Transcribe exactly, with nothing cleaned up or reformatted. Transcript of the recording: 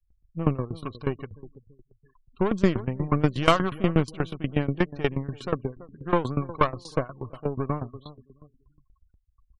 No notice was taken. Towards evening, when the geography mistress began dictating her subject, the girls in the class sat with folded arms.